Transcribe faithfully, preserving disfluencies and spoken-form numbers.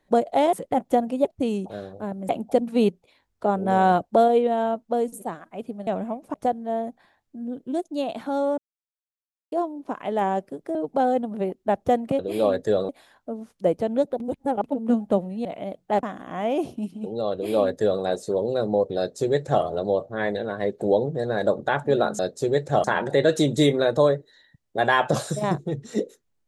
bơi ếch sẽ đặt chân cái dép thì à, à, mình dạy chân vịt. Còn uh, bơi uh, bơi sải thì mình đều không phải chân uh, lướt nhẹ hơn, chứ không phải là cứ cứ bơi mà phải đặt chân cái đúng rồi thường để cho nước đậm nước ra nó tung tung tùng như vậy đặt phải. Đúng rồi đúng rồi thường là xuống là một là chưa biết thở là một, hai nữa là hay cuống, thế là động tác cứ loạn, chưa biết thở sải thế nó chìm chìm là thôi là đạp thôi. Yeah.